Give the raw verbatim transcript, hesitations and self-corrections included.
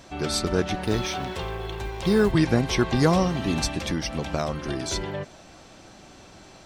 of education. Here we venture beyond institutional boundaries